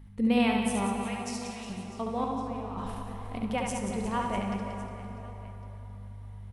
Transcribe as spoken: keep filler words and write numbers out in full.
The man saw a white stream a long way off and guessed what had happened.